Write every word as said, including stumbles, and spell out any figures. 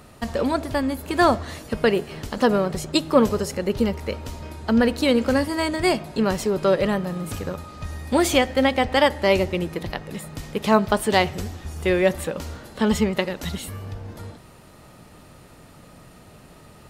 って思ってたんですけど、やっぱり多分私いっこのことしかできなくてあんまり器用にこなせないので今は仕事を選んだんですけど、もしやってなかったら大学に行ってたかったです。でキャンパスライフっていうやつを楽しみたかったです。